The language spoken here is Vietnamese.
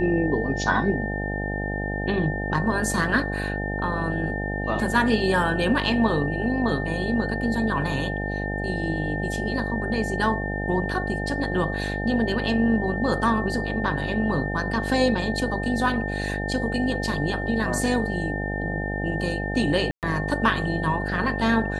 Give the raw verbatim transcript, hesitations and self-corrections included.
đồ ăn sáng. Ừ, bán đồ ăn sáng á. Ờ, Vâng. Thật ra thì ờ, nếu mà em mở những mở cái mở các kinh doanh nhỏ lẻ ấy, thì thì chị nghĩ là không vấn đề gì đâu, vốn thấp thì chấp nhận được. Nhưng mà nếu mà em muốn mở to, ví dụ em bảo là em mở quán cà phê mà em chưa có kinh doanh, chưa có kinh nghiệm trải nghiệm đi làm Vâng. sale thì ừ, cái tỷ lệ mà thất bại thì nó khá là cao.